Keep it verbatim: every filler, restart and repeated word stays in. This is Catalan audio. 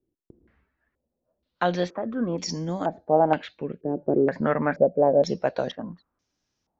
Als Estats Units no es poden exportar per les normes de plagues i patògens.